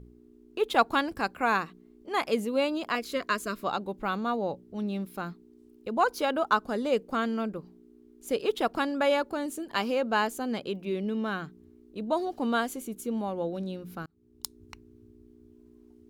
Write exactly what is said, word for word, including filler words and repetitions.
Itwa kwan kakra na eziwenyi ache asafo agoprama wo unyimfa. Ebotia do akwale kwan no do. Se itwa kwan baya kwansin aheba asa na eduonum a, ibo hu kuma sisiti mall wo unyimfa.